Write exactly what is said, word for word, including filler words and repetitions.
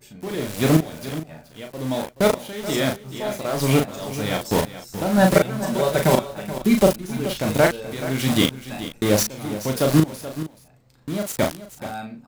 Были дерьмо, дерьмо. Я подумал, хорошая идея. Я сразу же подал заявку. Данная программа была такова. Ты подписываешь контракт в первый же день. Я скажу хоть одну. Немецком.